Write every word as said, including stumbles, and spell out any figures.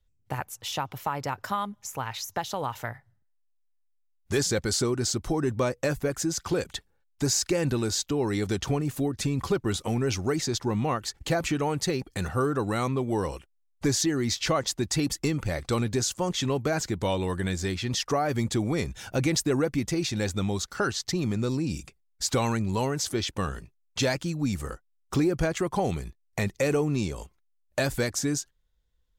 That's shopify.com slash special offer. This episode is supported by F X's Clipped, the scandalous story of the twenty fourteen Clippers owner's racist remarks captured on tape and heard around the world. The series charts the tape's impact on a dysfunctional basketball organization striving to win against their reputation as the most cursed team in the league. Starring Lawrence Fishburne, Jackie Weaver, Cleopatra Coleman, and Ed O'Neill. F X's